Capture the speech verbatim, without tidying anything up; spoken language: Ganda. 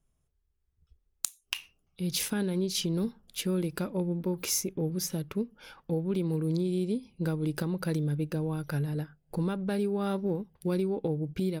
Ekifaananyi kino kyoleka obubookisi obusatu obuli mu lunyiriri nga buli kamu kali mabega w'akalala. Ku mabbali waabwo waliwo obupiira